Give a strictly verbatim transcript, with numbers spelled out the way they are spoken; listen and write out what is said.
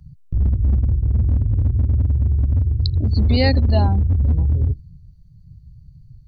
Сбер, да.